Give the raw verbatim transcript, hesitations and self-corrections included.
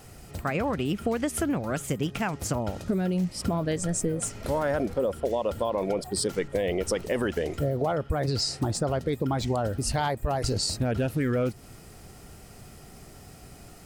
Priority for the Sonora City Council. Promoting small businesses. Well, I hadn't put a whole lot of thought on one specific thing. It's like everything. The water prices. Myself, I pay too much water. It's high prices. Yeah, definitely roads.